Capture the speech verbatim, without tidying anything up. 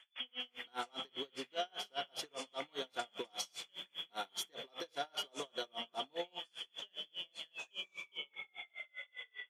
Nah, nanti gue juga saya kasih ruang tamu yang sangat luas. Nah, setiap lantai saya selalu ada ruang tamu.